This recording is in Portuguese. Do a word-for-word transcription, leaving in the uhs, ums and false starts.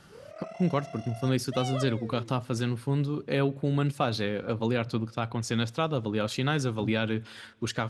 Concordo, porque no fundo é isso que tu estás a dizer. O que o carro está a fazer, no fundo, é o que o humano faz: é avaliar tudo o que está a acontecer na estrada, avaliar os sinais, avaliar os carros